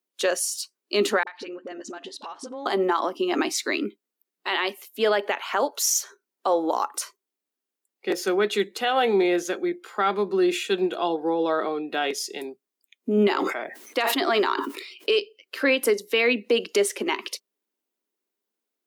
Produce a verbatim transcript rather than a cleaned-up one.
just interacting with them as much as possible and not looking at my screen. And I feel like that helps a lot. Okay, so what you're telling me is that we probably shouldn't all roll our own dice in. No, okay. Definitely not. It creates a very big disconnect.